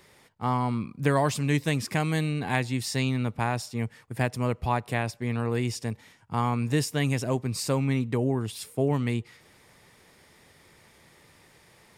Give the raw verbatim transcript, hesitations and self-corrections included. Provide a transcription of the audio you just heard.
Um, there are some new things coming, as you've seen in the past. You know, we've had some other podcasts being released, and um, this thing has opened so many doors for me.